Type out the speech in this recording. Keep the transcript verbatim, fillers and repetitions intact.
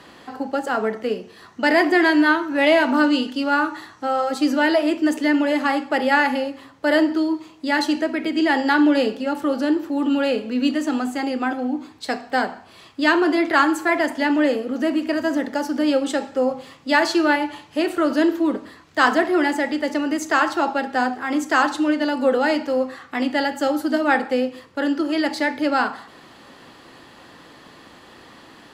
खूपच आवडते। बऱ्याच जणांना वेळेअभावी किंवा शिजवायला येत नसल्यामुळे हा एक पर्याय आहे, परंतु या शीतपेटीतील अन्नामुळे किंवा फ्रोझन फूडमुळे विविध समस्या निर्माण होऊ शकतात। यामध्ये ट्रान्स फॅट असल्यामुळे हृदयविकाराचा झटकासुद्धा येऊ शकतो। याशिवाय हे फ्रोझन फूड ताजं ठेवण्यासाठी त्याच्यामध्ये स्टार्च वापरतात आणि स्टार्चमुळे त्याला गोडवा येतो आणि त्याला चवसुद्धा वाढते, परंतु हे लक्षात ठेवा